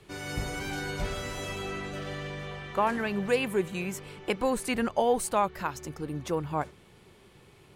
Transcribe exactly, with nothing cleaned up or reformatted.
Garnering rave reviews, it boasted an all-star cast including Joan Hart,